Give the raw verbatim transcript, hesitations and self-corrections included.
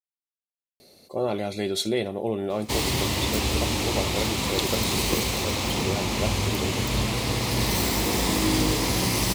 Kanalihasleidus seleen on oluline antioksidant, mis mõjutab rahva vabalt ravitsevali kaitsesüsteemi, vaikuste ja lähtetoidu.